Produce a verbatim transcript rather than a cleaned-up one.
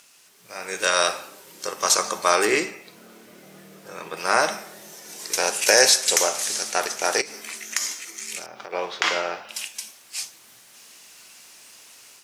Nah, ini udah terpasang kembali dengan benar. Kita tes, coba kita tarik-tarik. Nah, kalau sudah